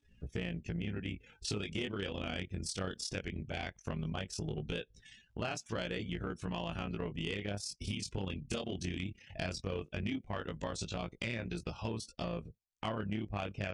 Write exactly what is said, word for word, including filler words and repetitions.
fan community so that Gabriel and I can start stepping back from the mics a little bit. Last Friday, you heard from Alejandro Villegas. He's pulling double duty as both a new part of Barca Talk and as the host of our new podcast,